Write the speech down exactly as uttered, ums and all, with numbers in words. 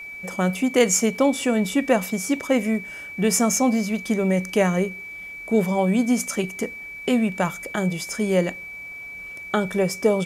trente-huit, elle s'étend sur une superficie prévue de cinq cent dix-huit kilomètres carrés, couvrant huit districts et huit parcs industriels. Un cluster